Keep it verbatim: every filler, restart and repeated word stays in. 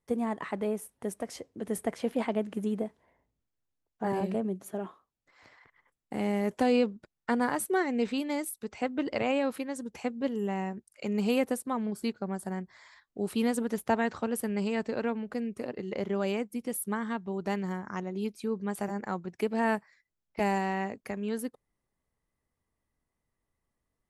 تاني على الأحداث، بتستكشف بتستكشفي حاجات جديدة. ايوه. فجامد بصراحة. آه طيب، انا اسمع ان في ناس بتحب القرايه وفي ناس بتحب ال- ان هي تسمع موسيقى مثلا، وفي ناس بتستبعد خالص ان هي تقرا. ممكن تقرا ال- الروايات دي تسمعها بودانها على اليوتيوب مثلا، او بتجيبها ك كميوزك.